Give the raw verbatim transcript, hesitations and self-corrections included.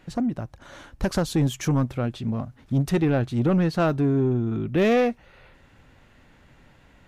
회사입니다. 텍사스 인스트루먼트랄지 뭐 인텔이랄지 이런 회사들의